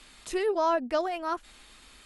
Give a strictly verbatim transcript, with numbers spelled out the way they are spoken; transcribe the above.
Two are going off.